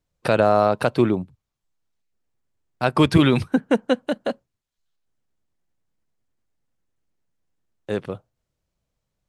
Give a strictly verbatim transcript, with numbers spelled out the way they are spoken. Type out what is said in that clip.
Cara Catulum. A Cthulhu. Epa.